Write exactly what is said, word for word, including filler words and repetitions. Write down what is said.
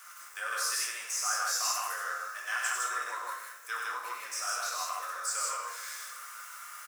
they're sitting inside of software, and that's where they work. They're working inside of software. And so